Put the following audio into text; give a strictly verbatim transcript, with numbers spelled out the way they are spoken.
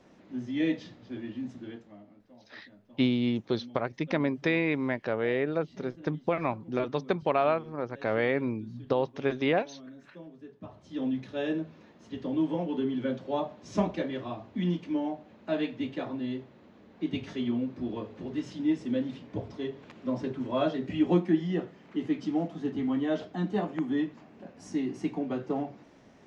Y pues prácticamente me acabé las tres, tem- bueno, las dos temporadas las acabé en dos, tres días. Un instant, vous êtes parti en Ukraine, c'était en novembre deux mille vingt-trois, sans caméra, uniquement avec des carnets et des crayons pour, pour dessiner ces magnifiques portraits dans cet ouvrage et puis recueillir effectivement tous ces témoignages, interviewer ces, ces combattants